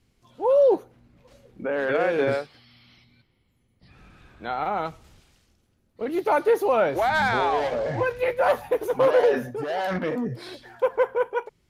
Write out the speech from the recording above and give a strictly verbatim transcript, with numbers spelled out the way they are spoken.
Woo! There it is. Nuh-uh. What did you thought this was? Wow! Boy. What did you thought this was? That's damage.